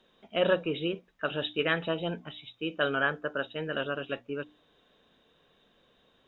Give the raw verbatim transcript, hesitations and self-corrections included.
És requisit que els aspirants hagen assistit el noranta per cent de les hores lectives.